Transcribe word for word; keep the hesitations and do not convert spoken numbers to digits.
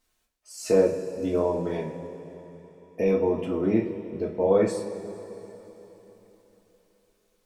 said the old man, able to read the voice.